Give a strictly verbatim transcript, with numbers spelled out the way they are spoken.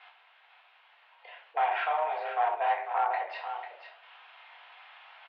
My phone is in my back pocket.